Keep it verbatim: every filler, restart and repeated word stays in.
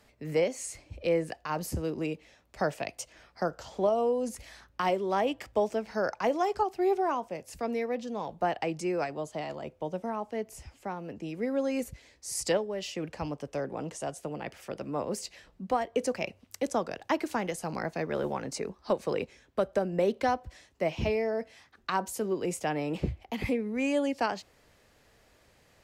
This is absolutely perfect. Her clothes, I like both of her, I like all three of her outfits from the original, but I do, I will say I like both of her outfits from the re-release. Still wish she would come with the third one because that's the one I prefer the most, but it's okay. It's all good. I could find it somewhere if I really wanted to, hopefully. But the makeup, the hair, absolutely stunning. And I really thought